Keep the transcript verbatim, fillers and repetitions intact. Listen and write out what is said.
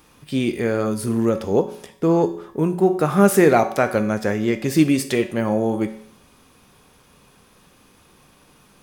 की ज़रूरत हो तो उनको कहाँ से राब्ता करना चाहिए, किसी भी स्टेट में हो,